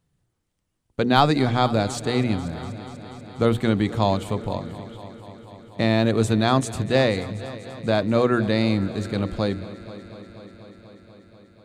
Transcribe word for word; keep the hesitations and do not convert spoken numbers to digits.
But now that you have that stadium there, there's going to be college football games. And it was announced today that Notre Dame is going to play